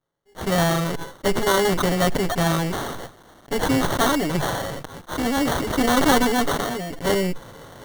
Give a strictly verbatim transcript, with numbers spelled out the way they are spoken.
So they can only do recognize that she's funny. She knows, she knows how to look funny. They,